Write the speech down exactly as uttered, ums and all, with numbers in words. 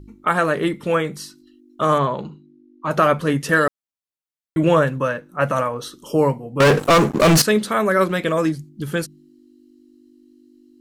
I had like eight points. Um, I thought I played terrible. We won, but I thought I was horrible. But um, at the same time, like I was making all these defensive